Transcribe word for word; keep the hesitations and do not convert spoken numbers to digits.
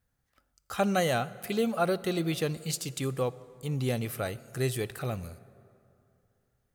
खान्नाया film आरो television institute of इन्डियानिफ्राय graduate खालामो।